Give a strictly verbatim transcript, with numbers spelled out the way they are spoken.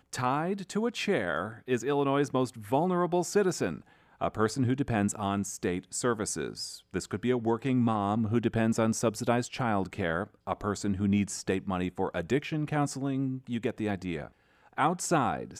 Tied to a chair is Illinois' most vulnerable citizen, a person who depends on state services. This could be a working mom who depends on subsidized childcare, a person who needs state money for addiction counseling. You get the idea. Outside,